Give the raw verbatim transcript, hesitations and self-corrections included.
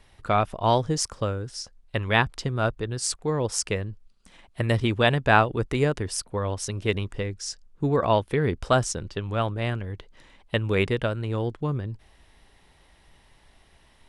took off all his clothes and wrapped him up in a squirrel skin, and that he went about with the other squirrels and guinea pigs, who were all very pleasant and well-mannered, and waited on the old woman.